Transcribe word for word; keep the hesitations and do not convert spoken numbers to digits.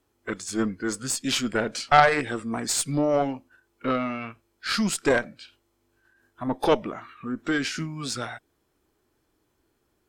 at Zim, there's this issue that I have my small uh, shoe stand. I'm a cobbler. I repair shoes. I